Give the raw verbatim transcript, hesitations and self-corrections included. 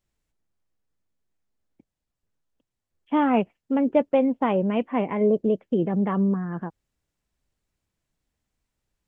ใช่มันจะเป็นใส่ไม้ไผ่อันเล็กๆสีดำๆมาค่ะ